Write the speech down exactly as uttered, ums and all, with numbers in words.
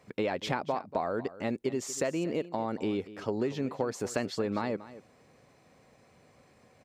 A I chatbot, Bard, and it is setting it on a collision course, essentially, in my